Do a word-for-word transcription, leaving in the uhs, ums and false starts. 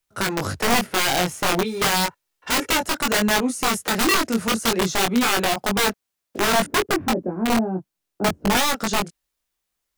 مختلفة آسيوية. هل تعتقد أن روسيا استغلت الفرصة الإيجابية للعقوبات وفتحت على أسواق جديدة